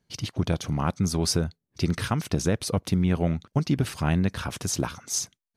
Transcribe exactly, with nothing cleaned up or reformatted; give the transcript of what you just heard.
richtig guter Tomatensauce, den Krampf der Selbstoptimierung und die befreiende Kraft des Lachens.